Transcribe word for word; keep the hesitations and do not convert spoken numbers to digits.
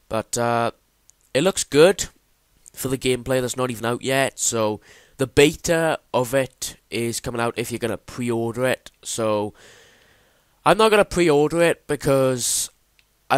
But uh, it looks good for the gameplay that's not even out yet. So the beta of it is coming out if you're going to pre-order it. So I'm not going to pre-order it because